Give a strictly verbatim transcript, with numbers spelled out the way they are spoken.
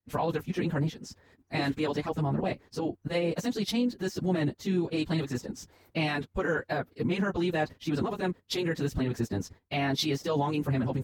for all of their future incarnations and be able to help them on their way. So they essentially chained this woman to a plane of existence and put her, uh, it made her believe that she was in love with him, chained her to this plane of existence, and she is still longing for him and hoping